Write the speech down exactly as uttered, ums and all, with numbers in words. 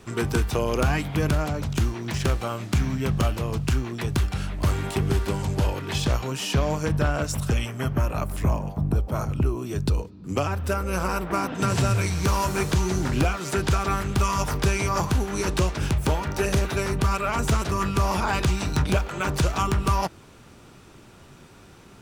بده تا رگ به رگ جوی شوم جوی بلا جوی تو، آن که به دنبال شه و شاهد است خیمه بر افراخته پهلوی تو. بر تن هر بد نظر یا بگو لرز در انداخته یا هوی تو، فاتح غیبر اسدالله علی لعنت الله.